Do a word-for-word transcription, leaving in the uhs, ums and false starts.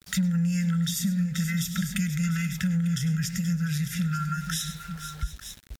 testimonien el seu interès per aquest dialecte molts investigadors i filòlegs.